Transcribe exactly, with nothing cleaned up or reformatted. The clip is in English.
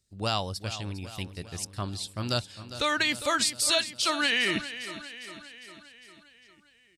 well, especially when you think that this comes from the thirty-first century.